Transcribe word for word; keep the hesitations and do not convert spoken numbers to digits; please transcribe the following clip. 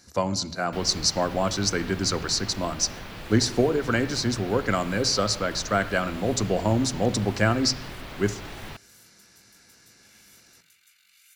phones and tablets and smartwatches. They did this over six months. At least four different agencies were working on this. Suspects tracked down in multiple homes, multiple counties, with